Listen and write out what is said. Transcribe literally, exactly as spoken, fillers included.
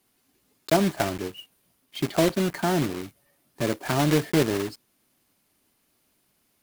Dumbfounded, she told him calmly that a pound of fritters